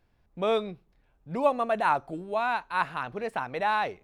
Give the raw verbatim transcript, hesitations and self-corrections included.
มึงด้วงมามาด่ากูว่าอาหารผู้โดยสารไม่ได้